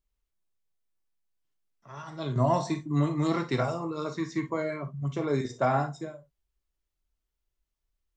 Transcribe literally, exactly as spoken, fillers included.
Ah, ándale, no, sí, muy, muy retirado, la verdad, sí, sí fue mucha la distancia.